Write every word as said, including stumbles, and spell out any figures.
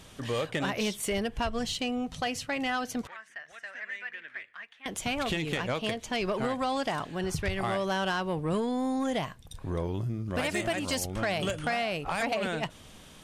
your book, and uh, it's, it's in a publishing place right now. It's in process. What's, what's so the everybody, name going to be? I can't tell King you. King. I okay. can't tell you, but All we'll right. roll it out when it's ready to All roll right. out. I will roll it out. Rolling, rolling. But everybody just rolling. pray, Let, pray, I pray. Wanna,